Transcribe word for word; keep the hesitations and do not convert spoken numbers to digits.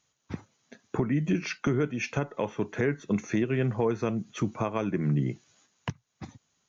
Politisch gehört die Stadt aus Hotels und Ferienhäusern zu Paralimni.